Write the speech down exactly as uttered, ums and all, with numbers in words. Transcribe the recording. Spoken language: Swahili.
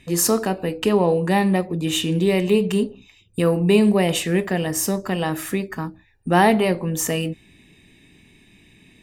soka pekee wa Uganda kujishindia ligi ya ubingwa ya shirika la soka la Afrika baada ya kumsaidia